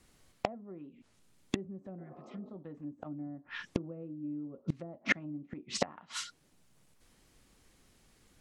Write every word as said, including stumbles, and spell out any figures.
every business owner and potential business owner the way you vet, train, and treat your staff.